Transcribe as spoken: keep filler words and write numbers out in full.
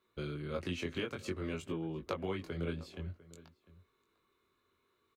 отличие клеток, типа, между тобой и твоими родителями.